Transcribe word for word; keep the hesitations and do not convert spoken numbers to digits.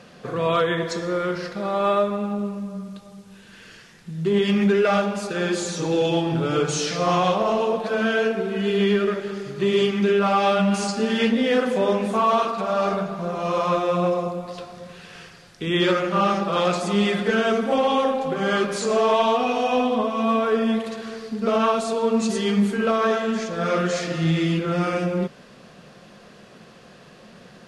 Kreuze stand, den Glanz des Sohnes schaute ihr, den Glanz, den er vom Vater hat. Er hat das ewige Wort bezeugt, das uns im Fleisch erschienen